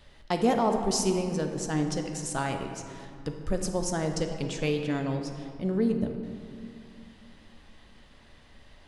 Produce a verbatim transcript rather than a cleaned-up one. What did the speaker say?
I get all the proceedings of the scientific societies, the principal scientific and trade journals, and read them.